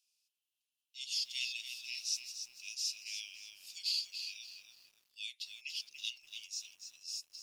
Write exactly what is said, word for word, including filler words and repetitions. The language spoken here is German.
Ich stelle fest, dass Herr Fischler heute nicht anwesend ist.